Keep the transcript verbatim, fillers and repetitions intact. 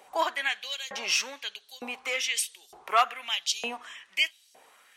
coordenadora adjunta do Comitê Gestor, Pró Brumadinho, de